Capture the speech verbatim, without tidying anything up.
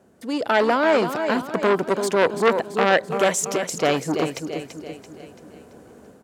We are live at the Boulder Bookstore with our guest today, who is